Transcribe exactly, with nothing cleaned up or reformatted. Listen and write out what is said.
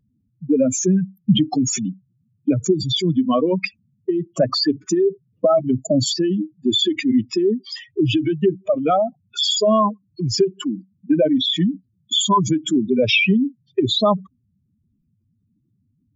de la fin du conflit. La position du Maroc est acceptée par le Conseil de sécurité, et je veux dire par là, sans veto de la Russie, sans veto de la Chine et sans